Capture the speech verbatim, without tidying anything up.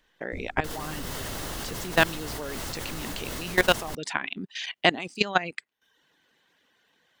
I want to see them use words to communicate. We hear this all the time. And I feel like